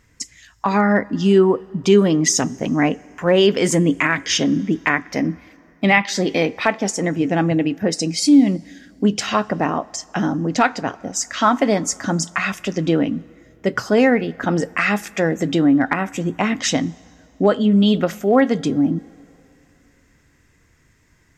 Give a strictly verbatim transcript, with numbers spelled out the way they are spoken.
Are you doing something, right? Brave is in the action, the actin. And actually a podcast interview that I'm going to be posting soon, we talk about, um, we talked about this. Confidence comes after the doing. The clarity comes after the doing or after the action. What you need before the doing